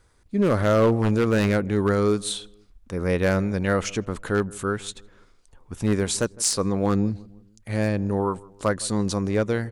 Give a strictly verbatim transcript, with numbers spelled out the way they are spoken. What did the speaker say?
You know how, when they're laying out new roads, they lay down the narrow strip of curb first, with neither sets on the one hand nor flagstones on the other,